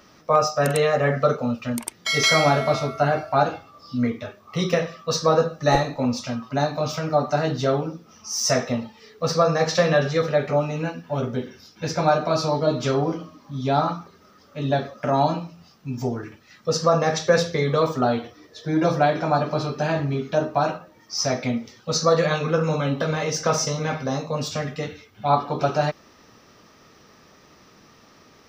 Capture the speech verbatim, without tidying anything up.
पास पहले है Rydberg constant, इसका हमारे पास होता है पर मीटर, ठीक है। उसके बाद प्लैंक कांस्टेंट, प्लैंक कांस्टेंट का होता है जूल सेकंड। उसके बाद नेक्स्ट है energy of electron in an orbit, इसका हमारे पास होगा जूल या इलेक्ट्रॉन वोल्ट। उसके बाद नेक्स्ट पे speed of light, speed of light का हमारे पास होता है मीटर पर सेकंड। उसके बाद जो एंगुलर मोमेंटम है इसका सेम है प्लैंक कांस्टेंट के, आपको पता है